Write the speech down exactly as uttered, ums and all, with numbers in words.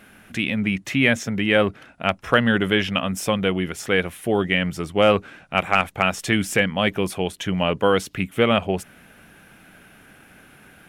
In the T S N D L uh, Premier Division on Sunday, we have a slate of four games as well. At half past two, Saint Michael's host Two Mile Burris, Peak Villa host